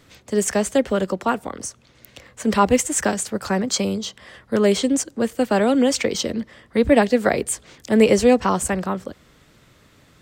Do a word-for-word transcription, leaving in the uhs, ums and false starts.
to discuss their political platforms. Some topics discussed were climate change, relations with the federal administration, reproductive rights, and the Israel-Palestine conflict.